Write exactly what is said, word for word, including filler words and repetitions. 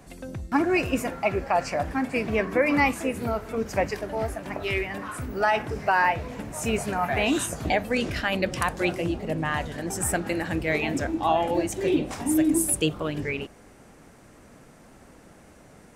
Hungary is an agricultural country. We have very nice seasonal fruits, vegetables, and Hungarians like to buy seasonal Fresh. things. Every kind of paprika you could imagine, and this is something the Hungarians are always cooking. It's like a staple ingredient.